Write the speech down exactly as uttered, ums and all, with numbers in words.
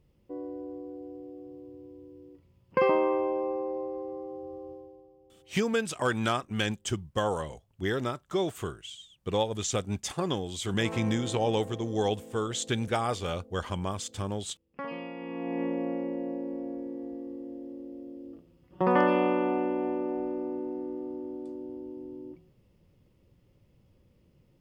Humans are not meant to burrow. We are not gophers. But all of a sudden, tunnels are making news all over the world, first in Gaza, where Hamas tunnels